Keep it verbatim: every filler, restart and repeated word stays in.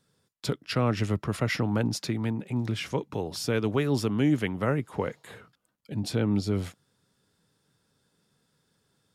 took charge of a professional men's team in English football. So the wheels are moving very quick in terms of